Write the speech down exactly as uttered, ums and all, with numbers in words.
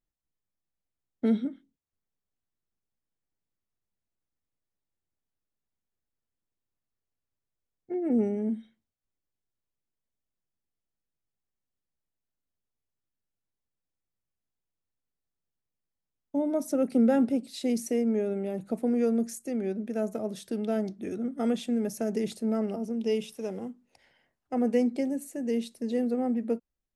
Hı hı. Hımm. Olmazsa bakayım, ben pek şey sevmiyorum, yani kafamı yormak istemiyorum. Biraz da alıştığımdan gidiyorum. Ama şimdi mesela değiştirmem lazım. Değiştiremem. Ama denk gelirse değiştireceğim zaman bir bak.